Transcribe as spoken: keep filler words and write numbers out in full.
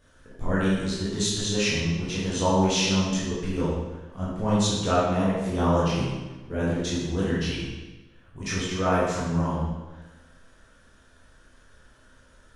The party is the disposition which it has always shown to appeal on points of dogmatic theology rather to the liturgy, which was derived from Rome.